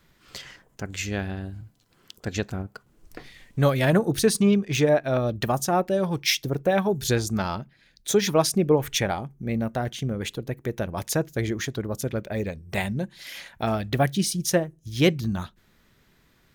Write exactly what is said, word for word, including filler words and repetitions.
Takže, takže tak. No já jenom upřesním, že dvacátého čtvrtého března, což vlastně bylo včera, my natáčíme ve čtvrtek dvacátého pátého, takže už je to dvacet let a jeden den, dva tisíce jedna